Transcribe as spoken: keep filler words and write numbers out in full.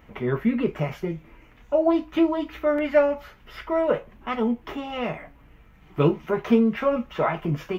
I don't care if you get tested. I'll wait two weeks for results. Screw it. I don't care. Vote for King Trump so I can stay